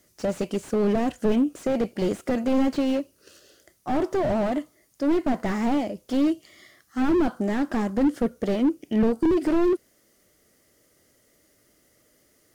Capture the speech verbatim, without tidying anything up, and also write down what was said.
जैसे कि solar, wind से रिप्लेस कर देना चाहिए। और तो और तुम्हें पता है कि हम अपना कार्बन फुटप्रिंट लोकली ग्रोन